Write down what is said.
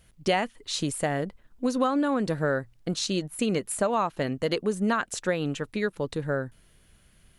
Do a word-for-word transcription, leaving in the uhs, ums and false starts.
Death, she said, was well known to her, and she had seen it so often that it was not strange or fearful to her.